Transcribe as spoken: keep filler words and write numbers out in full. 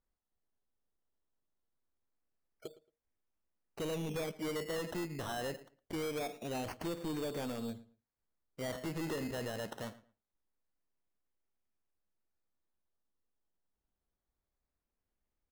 चलो मुझे आप ये बताओ कि भारत के राष्ट्रीय फूल का क्या नाम है? राष्ट्रीय फूल कौन सा भारत का?